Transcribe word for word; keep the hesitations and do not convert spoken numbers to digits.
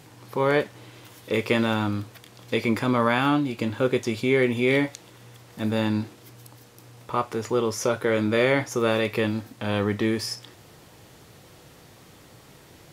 for it. It can um, it can come around. You can hook it to here and here, and then pop this little sucker in there so that it can uh, reduce